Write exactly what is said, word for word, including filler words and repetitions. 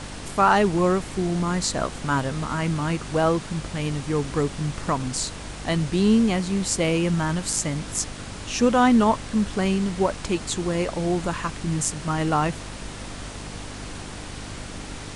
If I were a fool myself, madam, I might well complain of your broken promise, and being, as you say, a man of sense, should I not complain of what takes away all the happiness of my life?